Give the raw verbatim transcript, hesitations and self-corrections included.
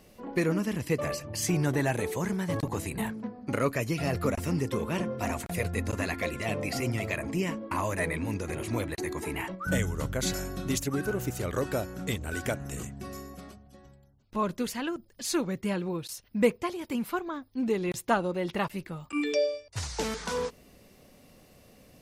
Pero no de recetas, sino de la reforma de tu cocina. Roca llega al corazón de tu hogar para ofrecerte toda la calidad, diseño y garantía ahora en el mundo de los muebles de cocina. Eurocasa, distribuidor oficial Roca en Alicante. Por tu salud, súbete al bus. Bectalia te informa del estado del tráfico.